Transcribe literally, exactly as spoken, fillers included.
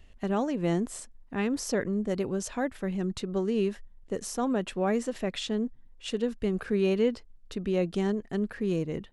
At all events, I am certain that it was hard for him to believe that so much wise affection should have been created to be again uncreated.